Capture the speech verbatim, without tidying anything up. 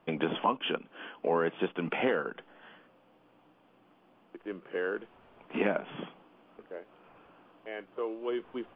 dysfunction, or it's just impaired. It's impaired? Yes. Okay. And so if we